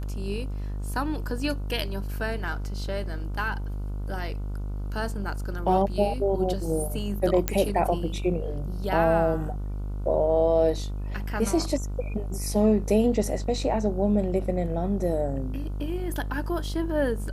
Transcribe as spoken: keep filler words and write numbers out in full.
to you. Some, because you're getting your phone out to show them, that like person that's gonna rob oh, you will just seize so the they opportunity. Take that opportunity. Yeah. Oh my gosh. This is just getting so dangerous, especially as a woman living in London. It is. Like, I got shivers.